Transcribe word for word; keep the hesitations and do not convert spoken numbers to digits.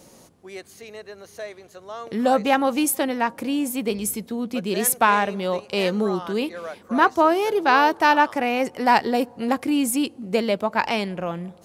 Lo abbiamo visto nella crisi degli istituti di risparmio e mutui, ma poi è arrivata la, la, la, la crisi dell'epoca Enron.